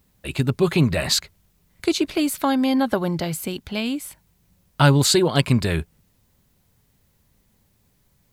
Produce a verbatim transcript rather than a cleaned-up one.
at the booking desk. Could you please find me another window seat, please? I will see what I can do.